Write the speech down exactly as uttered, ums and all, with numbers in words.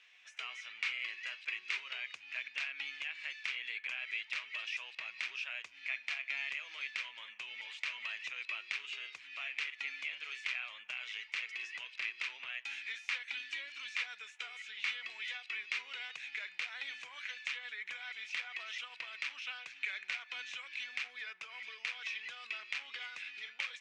Остался мне этот придурок. Когда меня хотели грабить, он пошел покушать. Когда горел мой дом, он думал, что мочой потушит. Поверьте мне, друзья, он даже текст не смог придумать. Из всех людей, друзья, достался ему я придурок. Когда его хотели грабить, я пошел покушать. Когда поджег ему я дом, был очень он напуган. Не бойся.